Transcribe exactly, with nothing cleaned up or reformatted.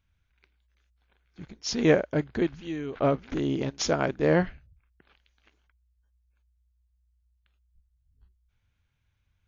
You can see a, a good view of the inside there.